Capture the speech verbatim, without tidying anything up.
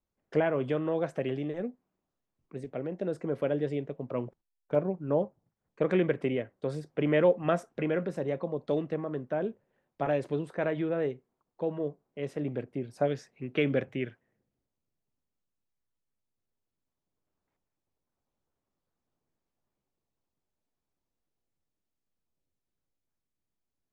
Claro, yo no gastaría el dinero, principalmente, no es que me fuera al día siguiente a comprar un carro, no, creo que lo invertiría. Entonces, primero, más, primero empezaría como todo un tema mental para después buscar ayuda de cómo es el invertir, ¿sabes? En qué invertir.